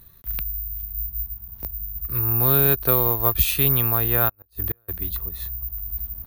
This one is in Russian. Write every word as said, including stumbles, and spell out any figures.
Мы это вообще не моя на тебя обиделась.